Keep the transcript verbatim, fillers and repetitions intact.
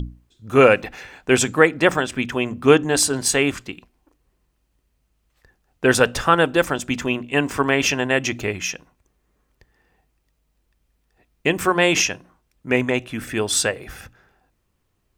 good. There's a great difference between goodness and safety. There's a ton of difference between information and education. Information may make you feel safe.